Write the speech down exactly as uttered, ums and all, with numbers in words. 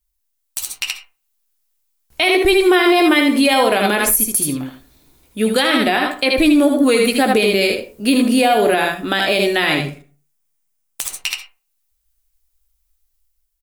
En piny mane man gi aora mar sitima? Uganda e piny mogwedhi ka bende gin gi aora ma en Nile.